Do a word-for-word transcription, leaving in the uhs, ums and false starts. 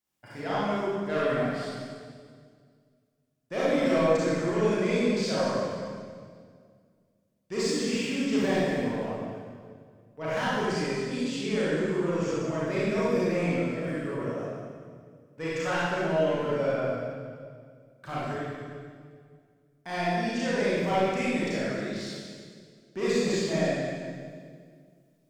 Fiamu, very nice. Then we go to the Karula naming ceremony. This is a huge event in Rwanda. What happens is, each year new gorillas are born, they know the name of every gorilla. They track them all over the country. And each year they invite dignitaries, businessmen,